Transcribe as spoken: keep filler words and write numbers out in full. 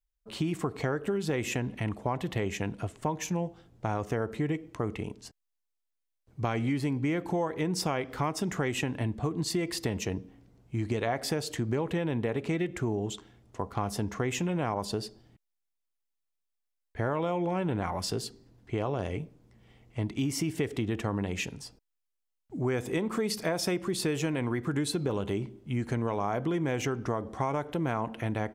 key for characterization and quantitation of functional biotherapeutic proteins. By using BioAccord Insight concentration and potency extension, you get access to built-in and dedicated tools for concentration analysis, parallel line analysis, P L A, and E C fifty determinations. With increased assay precision and reproducibility, you can reliably measure drug product amount and activity